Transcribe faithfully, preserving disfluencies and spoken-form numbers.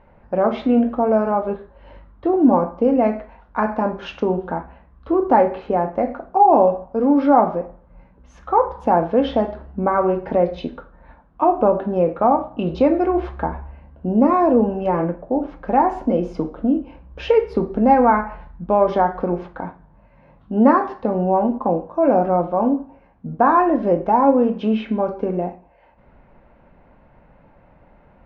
roślin kolorowych. Tu motylek, a tam pszczółka. Tutaj kwiatek, o, różowy. Z kopca wyszedł mały krecik. Obok niego idzie mrówka. Na rumianku w krasnej sukni przycupnęła boża krówka. Nad tą łąką kolorową bal wydały dziś motyle.